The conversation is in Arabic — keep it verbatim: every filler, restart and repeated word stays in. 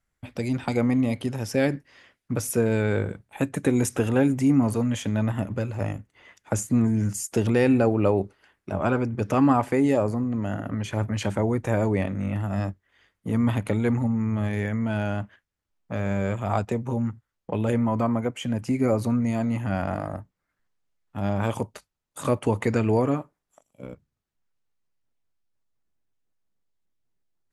محتاجين حاجة مني أكيد هساعد. بس آه، حتة الاستغلال دي ما أظنش إن أنا هقبلها يعني. حاسس إن الاستغلال لو لو لو قلبت بطمع فيا، أظن ما مش هف مش هفوتها أوي يعني. ه... يا إما هكلمهم، يا إما آه، هعاتبهم. والله الموضوع ما جابش نتيجة، أظن يعني ه... ه- هاخد خطوة كده لورا.